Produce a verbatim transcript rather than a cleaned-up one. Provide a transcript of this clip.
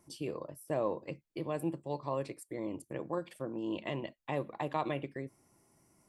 too. So it, it wasn't the full college experience, but it worked for me. And I, I got my degree